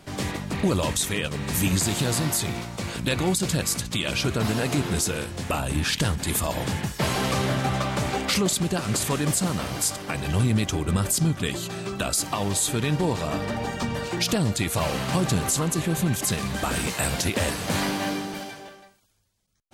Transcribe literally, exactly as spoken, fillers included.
Urlaubsfähren, wie sicher sind sie? Der große Test, die erschütternden Ergebnisse bei Stern T V. Schluss mit der Angst vor dem Zahnarzt. Eine neue Methode macht's möglich. Das Aus für den Bohrer. Stern T V, heute zwanzig Uhr fünfzehn bei R T L.